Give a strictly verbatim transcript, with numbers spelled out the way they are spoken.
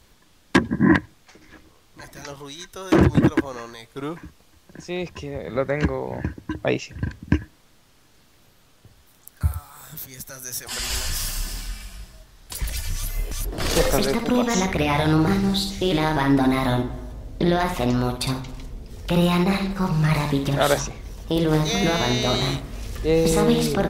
Ahí están los ruiditos de tu micrófono, Necru. Sí, es que lo tengo ahí, sí. Ah, fiestas decembrinas. Esta prueba la crearon humanos y la abandonaron. Lo hacen mucho. Crean algo maravilloso. Ahora sí. Y luego yeah. lo abandonan. Yeah. ¿Sabéis por